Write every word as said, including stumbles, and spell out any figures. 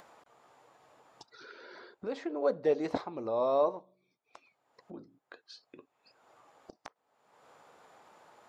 D acu n waddal i tḥemmleḍ?